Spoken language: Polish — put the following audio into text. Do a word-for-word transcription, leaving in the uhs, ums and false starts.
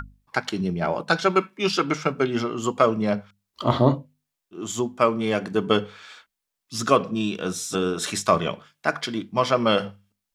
takie nie miało. Tak, żeby już żebyśmy byli zupełnie, Aha. zupełnie jak gdyby zgodni z, z historią. Tak, czyli możemy